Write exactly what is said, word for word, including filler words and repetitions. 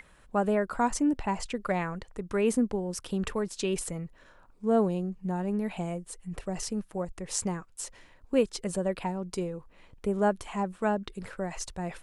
While they were crossing the pasture ground, the brazen bulls came towards Jason, lowing, nodding their heads, and thrusting forth their snouts, which, as other cattle do, they loved to have rubbed and caressed by a